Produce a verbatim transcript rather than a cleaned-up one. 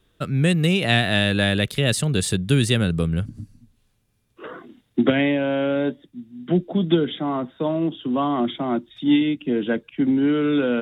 mené à, à la, la création de ce deuxième album-là? Ben, euh, beaucoup de chansons, souvent en chantier, que j'accumule